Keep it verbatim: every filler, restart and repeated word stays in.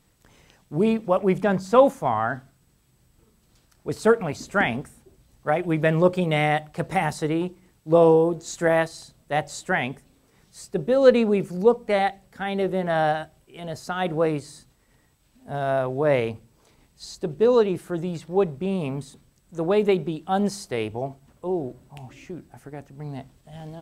We, what we've done so far was certainly strength, right? We've been looking at capacity, load, stress, that's strength. Stability we've looked at kind of in a, in a sideways uh, way. Stability for these wood beams, the way they'd be unstable, oh, oh shoot, I forgot to bring that, uh, no.